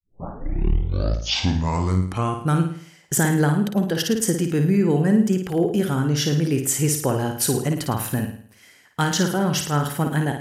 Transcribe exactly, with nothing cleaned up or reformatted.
nationalen Partnern, sein Land unterstütze die Bemühungen, die pro-iranische Miliz Hisbollah zu entwaffnen. Al-Jarrah sprach von einer